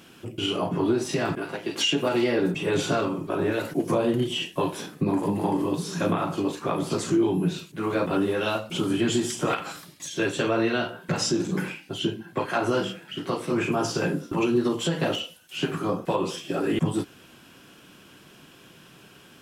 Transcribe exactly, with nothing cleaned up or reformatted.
że opozycja ma takie trzy bariery. Pierwsza bariera – uwolnić od nowomowego schematu, od kłamstwa swój umysł. Druga bariera – przezwyciężyć strach. Trzecia bariera – pasywność. Znaczy pokazać, że to coś ma sens. Może nie doczekasz szybko Polski, ale i pozytywnie.